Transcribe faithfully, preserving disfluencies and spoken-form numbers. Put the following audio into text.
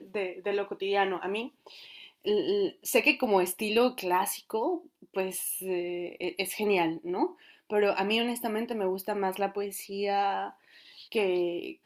de, de lo cotidiano. A mí, l- sé que como estilo clásico, pues eh, e- es genial, ¿no? Pero a mí honestamente me gusta más la poesía que,